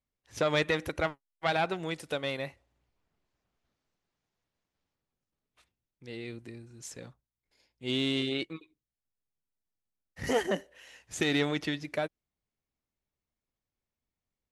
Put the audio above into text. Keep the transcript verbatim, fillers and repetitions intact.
Sua mãe deve ter trabalhado muito também, né? Meu Deus do céu. E seria motivo de